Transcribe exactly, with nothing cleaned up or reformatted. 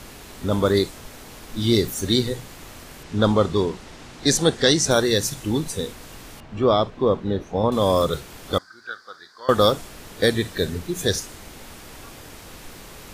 Number ایک، یہ free ہے۔ نمبر دو، اس میں کئی سارے ایسے ٹولز ہیں جو آپ کو اپنے فون اور کمپیوٹر پر ریکارڈ اور ایڈٹ کرنے کی فیسلٹی